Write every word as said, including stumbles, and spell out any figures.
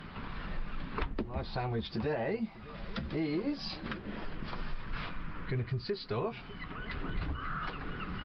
My sandwich today is going to consist of